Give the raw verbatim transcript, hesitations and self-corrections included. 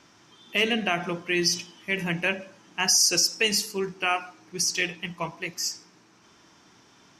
Alan Datlow praised "Headhunter" as "suspenseful, dark, twisted and complex".